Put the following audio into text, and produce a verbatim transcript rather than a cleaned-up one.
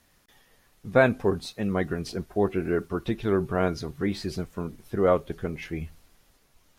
Vanport's immigrants imported a particular brand of racism from throughout the country.